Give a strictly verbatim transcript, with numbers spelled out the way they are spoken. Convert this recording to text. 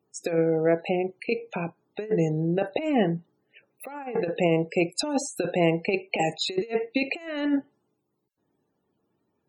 Stir a pancake, pop it in the pan. Fry the pancake, toss the pancake, catch it if you can.